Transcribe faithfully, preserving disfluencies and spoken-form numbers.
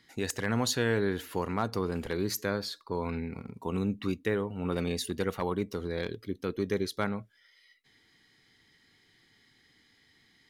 Y estrenamos el formato de entrevistas con, con un tuitero, uno de mis tuiteros favoritos del cripto Twitter hispano.